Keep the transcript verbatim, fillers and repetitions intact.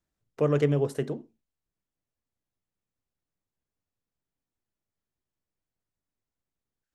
por lo que me gusta. ¿Y tú?